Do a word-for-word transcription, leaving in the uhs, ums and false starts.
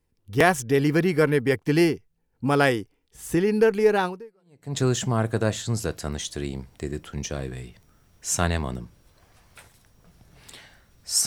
Gas delivery गर्ने व्यक्तिले मलाई सिलिन्डर लिएर आउँदै yakın çalışma arkadaşınızla tanıştırayım dedi Tuncay Bey. Sanem Hanım.